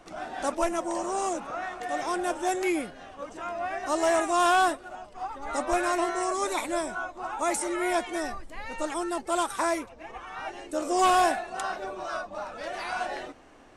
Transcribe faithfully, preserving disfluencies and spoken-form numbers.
طب وين ابو ورود؟ طلعوا لنا بذني الله يرضاها. طب وين لهم بورود احنا؟ هاي سلميتنا، يطلعوا لنا بطلق حي ترضوها؟